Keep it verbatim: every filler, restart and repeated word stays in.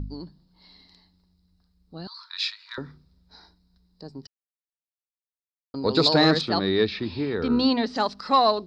Mm. Well, is she here? Doesn't. Well, just answer me. Is she here? Demean herself, crawl.